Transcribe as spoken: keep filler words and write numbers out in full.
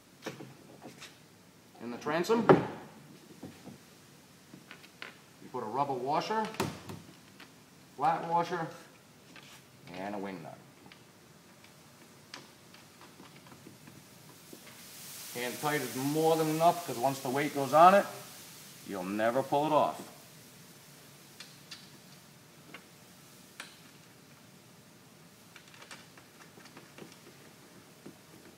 In the transom, you put a rubber washer, flat washer, and a wing nut. Hand tight is more than enough, because once the weight goes on it, you'll never pull it off.